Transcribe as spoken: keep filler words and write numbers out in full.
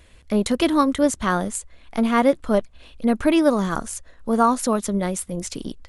and he took it home to his palace and had it put in a pretty little house with all sorts of nice things to eat.